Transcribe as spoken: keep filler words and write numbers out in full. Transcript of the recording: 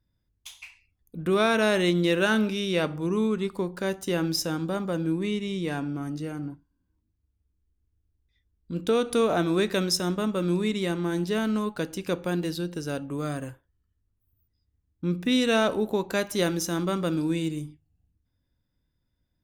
Duara lenye rangi ya buluu liko kati ya msambamba miwili ya manjano. Mtoto ameweka misambamba miwili ya manjano katika pande zote za duara. Mpira uko kati ya misambamba miwili.